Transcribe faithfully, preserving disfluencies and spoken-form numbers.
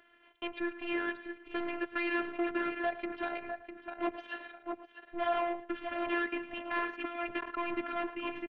Interference, sending the freedom for the second time. Oops, oops, now, the further is the fast going that's going to cause the